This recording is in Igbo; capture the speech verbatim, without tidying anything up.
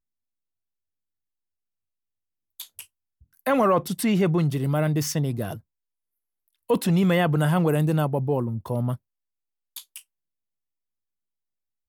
E nwere ọtụtụ ihe bụ njirimara ndị Senegal. Otu n'ime ya bụ na ha nwere ndị na-agba bọọlụ nke ọma.